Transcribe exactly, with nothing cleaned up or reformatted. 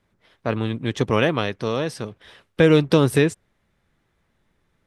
Hay mu- mucho problema de todo eso. Pero entonces,